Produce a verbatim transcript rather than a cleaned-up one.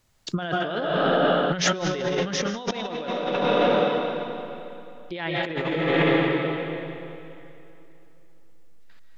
Semana toda? Não chegou um dia. Não chegou bem uma gota. E é incrível.